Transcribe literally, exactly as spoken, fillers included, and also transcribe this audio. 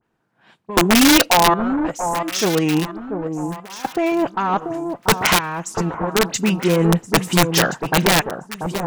But we are essentially wrapping up the past in order to begin the future. Again,